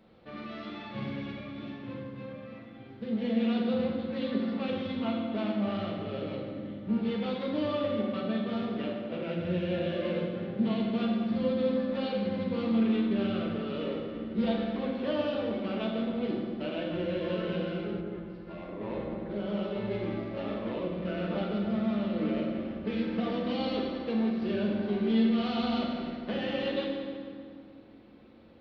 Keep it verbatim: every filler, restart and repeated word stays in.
Разом с своим автоматом ни в одной подвал я стране, но повсюду скажу вам, ребята, я скучал по родной стороне. Сторонка, сторонка родная, ты солдатскому сердцу мила.